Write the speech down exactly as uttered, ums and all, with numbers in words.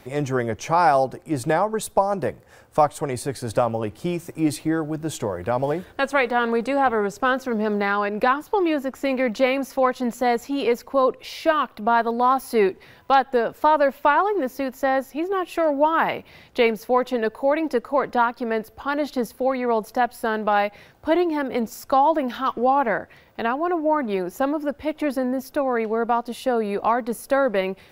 injuring a child, is now responding. Fox twenty-six's Donnelly Keith is here with the story. Donnelly? That's right, Don. We do have a response from him now. And gospel music singer James Fortune says he is, quote, shocked by the lawsuit. But the father filing the suit says he's not sure why. James Fortune, according to court documents, punished his four-year-old stepson by putting him in scalding hot water. And I want to warn you, some of the pictures in this story we're about to show you are disturbing.